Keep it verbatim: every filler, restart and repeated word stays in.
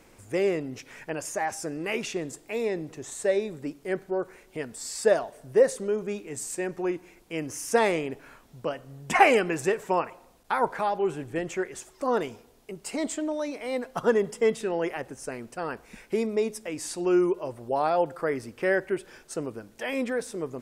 revenge and assassinations and to save the emperor himself. This movie is simply insane, but damn is it funny. Our cobbler's adventure is funny, intentionally and unintentionally at the same time. He meets a slew of wild, crazy characters, some of them dangerous, some of them